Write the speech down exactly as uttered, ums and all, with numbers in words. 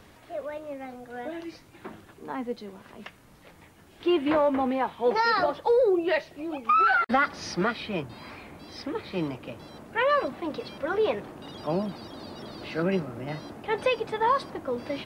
hate when you're angry. Neither do I. Give your mummy a hug. No. Because... Oh, yes, you will. That's smashing. Smashing, Nicky. I don't think it's brilliant. Oh, sure he will, yeah. Can I take it to the hospital to